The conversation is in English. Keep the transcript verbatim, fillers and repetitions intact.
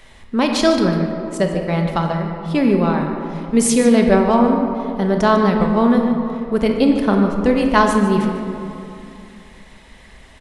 "My children," said the grandfather, "here you are, Monsieur le Baron and Madame la Baronne, with an income of thirty thousand livres.